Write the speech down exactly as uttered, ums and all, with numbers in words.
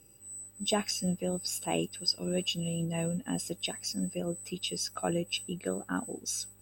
Jacksonville State was originally known as the Jacksonville Teachers College Eagle Owls.